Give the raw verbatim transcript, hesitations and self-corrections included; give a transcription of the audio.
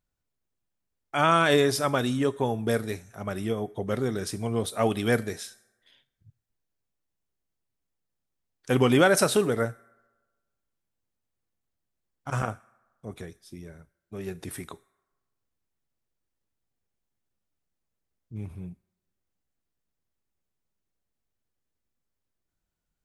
Ah, es amarillo con verde. Amarillo con verde le decimos los auriverdes. El Bolívar es azul, ¿verdad? Ajá. Ok, sí, ya lo identifico. Ujú.